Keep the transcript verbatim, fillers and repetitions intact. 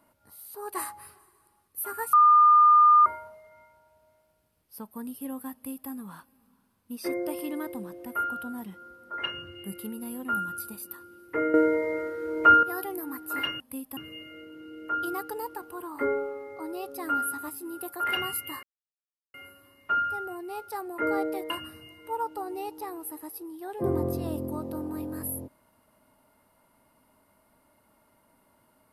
そうだ、探し。そこに広がっていたのは、見知った昼間と全く異なる不気味な夜の街でした。夜の街っていた。いなくなったポロをお姉ちゃんは探しに出かけました。でもお姉ちゃんも帰ってた。ポロとお姉ちゃんを探しに夜の街へ行こうと思います。